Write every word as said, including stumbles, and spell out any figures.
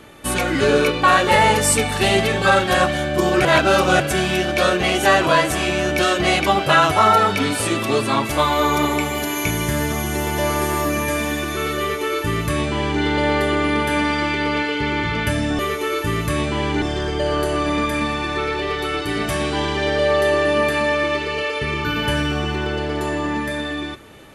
Le palais sucré du bonheur, pour l'abreuvoir, donnez à loisir, donnez bons parents du sucre aux enfants.